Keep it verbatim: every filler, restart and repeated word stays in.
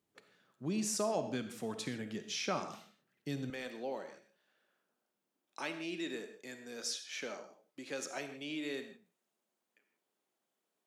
We saw Bib Fortuna get shot in The Mandalorian. I needed it in this show because I needed